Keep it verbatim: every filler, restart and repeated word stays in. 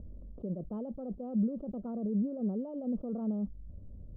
எங்க தலை படத்தை ப்ளூ சட்டக்கார ரிவ்யூல நல்லா இல்லைன்னு சொல்றானே.